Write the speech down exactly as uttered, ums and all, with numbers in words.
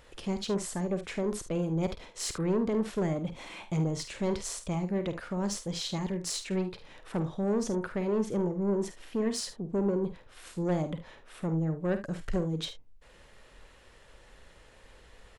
catching sight of Trent's bayonet, screamed and fled, and as Trent staggered across the shattered street, from holes and crannies in the ruins, fierce women fled from their work of pillage.